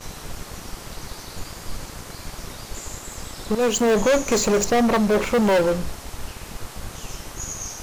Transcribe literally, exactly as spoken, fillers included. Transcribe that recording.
Лыжные гонки с Александром Большуновым.